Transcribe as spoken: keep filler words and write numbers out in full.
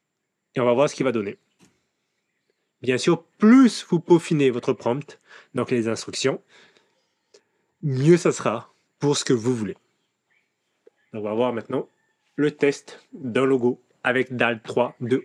Et on va voir ce qu'il va donner. Bien sûr, plus vous peaufinez votre prompt, donc les instructions, mieux ça sera pour ce que vous voulez. On va voir maintenant le test d'un logo avec D A L L trois de